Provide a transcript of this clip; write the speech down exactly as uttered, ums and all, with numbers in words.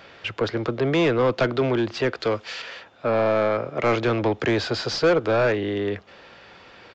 после пандемии, но так думали те, кто э, рожден был при СССР, да, и